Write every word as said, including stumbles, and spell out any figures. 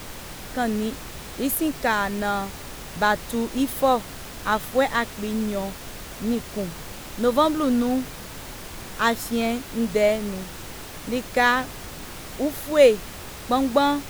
Kani isinka na batu ifo afwe akpinyo nikun novembre nu afien ndenu nika ufwe gbongbon